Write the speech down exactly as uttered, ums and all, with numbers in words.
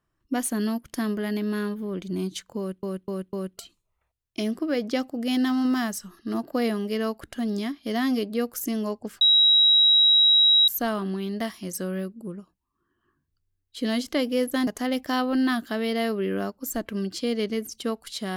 Basaana okutambula ne manvuuli n'ekikooti. Enkuba ejja kugenda mu maaso n'okweyongera okutonnya era ng'ejja okusinga okufuuka ssaawa mwenda ez'olweggulo. Kino kitegeeza nti akatale ka bonna akabeerayo buli lwakusatu mu kyererezi ky'okukyalo.